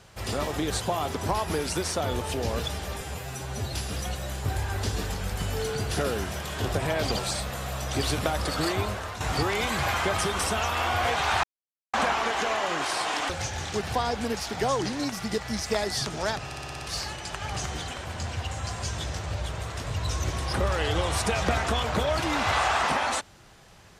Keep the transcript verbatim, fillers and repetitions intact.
That would be a spot. The problem is this side of the floor. Curry with the handles. Gives it back to Green. Green gets inside. Down it goes. With five minutes to go, he needs to get these guys some reps. Curry, a little step back on Gordon.